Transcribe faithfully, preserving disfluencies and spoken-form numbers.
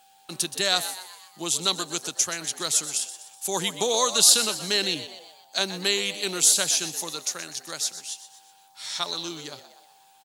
unto death was numbered with the transgressors. For he bore the sin of many and made intercession for the transgressors. Hallelujah.